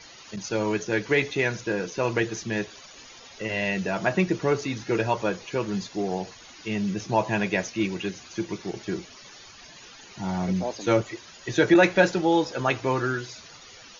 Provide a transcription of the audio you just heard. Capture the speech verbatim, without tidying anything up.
And so it's a great chance to celebrate the Smith. And um, I think the proceeds go to help a children's school in the small town of Gasquet, which is super cool too. Um, That's awesome. So if, you, so if you like festivals and like boaters,